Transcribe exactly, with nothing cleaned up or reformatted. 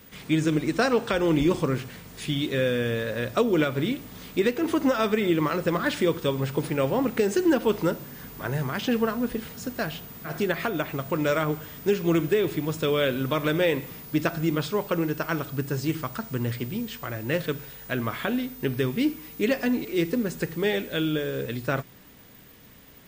يلزم الإطار القانوني يخرج في أول أفريل. إذا كان فتنا أفريل معناتها ما عادش في أكتوبر، مش كون في نوفمبر، كان زدنا فتنا معناها ما عادش نجموا نعملوا في ألفين وستة عشر. أعطينا حل، احنا قلنا راهو نجموا نبداو في مستوى البرلمان بتقديم مشروع قانون يتعلق بالتسجيل فقط بالناخبين، شو معناها الناخب المحلي نبداو به إلى أن يتم استكمال الإطار.